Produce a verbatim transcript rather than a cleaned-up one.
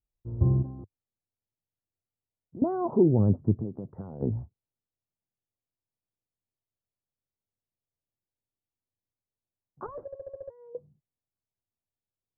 Now who wants to take a turn?